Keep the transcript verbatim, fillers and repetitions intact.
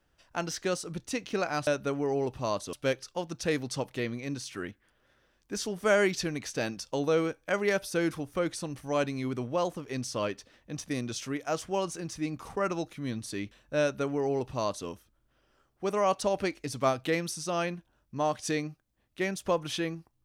and discuss a particular aspect that we're all a part of, aspect of the tabletop gaming industry. This will vary to an extent, although every episode will focus on providing you with a wealth of insight into the industry as well as into the incredible community uh, that we're all a part of. Whether our topic is about games design, marketing, games publishing,